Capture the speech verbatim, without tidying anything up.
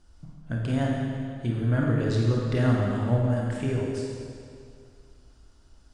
Again, he remembered as he looked down on the homeland fields.